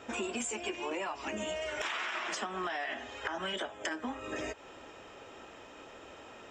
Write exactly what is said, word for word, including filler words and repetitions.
일이 쓸 게 뭐예요, 어머니? 정말 아무 일 없다고?